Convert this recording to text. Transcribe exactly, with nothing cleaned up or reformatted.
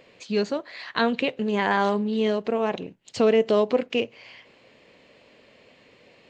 delicioso, aunque me ha dado miedo probarlo, sobre todo porque